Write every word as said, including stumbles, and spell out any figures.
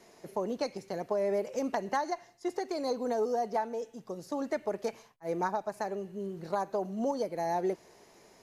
telefónica que usted la puede ver en pantalla. Si usted tiene alguna duda, llame y consulte, porque además va a pasar un rato muy agradable